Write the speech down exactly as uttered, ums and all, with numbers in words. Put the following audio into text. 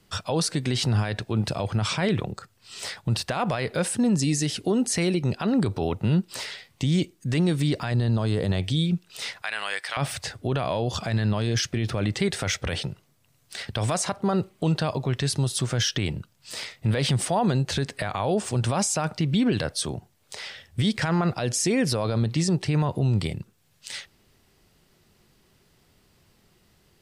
Ausgeglichenheit und auch nach Heilung. Und dabei öffnen sie sich unzähligen Angeboten, die Dinge wie eine neue Energie, eine neue Kraft oder auch eine neue Spiritualität versprechen. Doch was hat man unter Okkultismus zu verstehen? In welchen Formen tritt er auf und was sagt die Bibel dazu? Wie kann man als Seelsorger mit diesem Thema umgehen?